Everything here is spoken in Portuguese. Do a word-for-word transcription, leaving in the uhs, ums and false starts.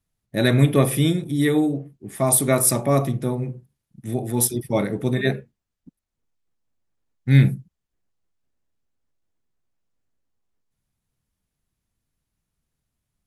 Ela é muito afim e eu faço gato-sapato, então vou, vou sair fora. Eu poderia. Hum,